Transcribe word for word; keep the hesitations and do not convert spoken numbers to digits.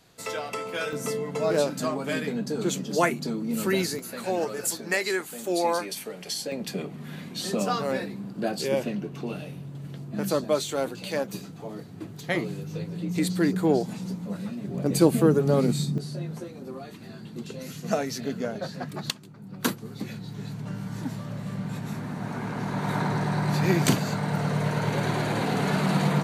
Job because we're watching yeah. Tom what Petty. Are you gonna do? Just, just white, do, you know, freezing, cold. It's negative four. It's easiest for him to sing to. So Tom Petty. That's yeah. the thing to play. That's our bus driver, Kent. Hey, he's pretty cool. Until further notice. The same thing in the right hand. He changed. Oh, he's a good guy. Jeez.